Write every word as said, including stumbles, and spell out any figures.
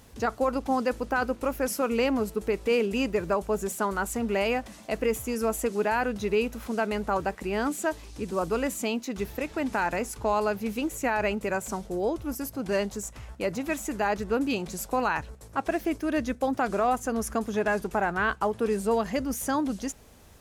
De acordo com o deputado professor Lemos, do P T, líder da oposição na Assembleia, é preciso assegurar o direito fundamental da criança e do adolescente de frequentar a escola, vivenciar a interação com outros estudantes e a diversidade do ambiente escolar. A Prefeitura de Ponta Grossa, nos Campos Gerais do Paraná, autorizou a redução do distanciamento